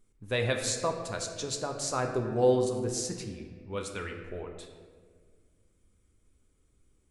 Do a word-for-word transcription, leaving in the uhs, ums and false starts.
"They have stopped us just outside the walls of the city," was the report.